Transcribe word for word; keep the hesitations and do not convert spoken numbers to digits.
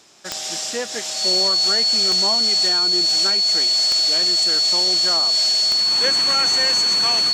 They're specific for breaking ammonia down into nitrates. That is their sole job. This process is called